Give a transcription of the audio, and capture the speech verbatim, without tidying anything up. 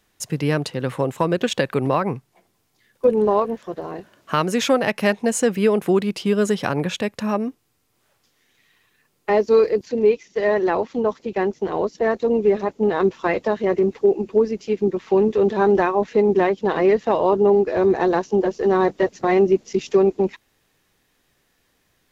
S P D am Telefon. Frau Mittelstädt, guten Morgen. Guten Morgen, Frau Dahl. Haben Sie schon Erkenntnisse, wie und wo die Tiere sich angesteckt haben? Also äh, zunächst äh, laufen noch die ganzen Auswertungen. Wir hatten am Freitag ja den po- positiven Befund und haben daraufhin gleich eine Eilverordnung ähm, erlassen, dass innerhalb der zweiundsiebzig Stunden